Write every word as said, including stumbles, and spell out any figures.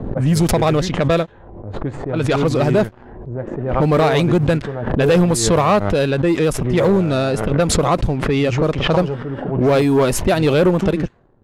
زيزو طبعا وشيكابالا الذي أحرزوا أهداف. هم رائعين جدا، لديهم السرعات، لدي يستطيعون استخدام سرعتهم في كرة القدم ويستطيعون أن يغيروا من طريقة